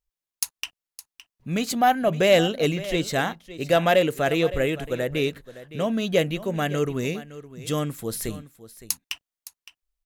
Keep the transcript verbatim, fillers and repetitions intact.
Mich mar Nobel e Literature higa mar eluf ariyo prariyo kod adek nomi jandiko ma Norway John Fossey.